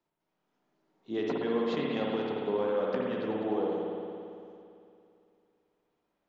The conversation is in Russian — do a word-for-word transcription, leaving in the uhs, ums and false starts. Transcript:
Я тебе вообще не об этом говорю, а ты мне другое.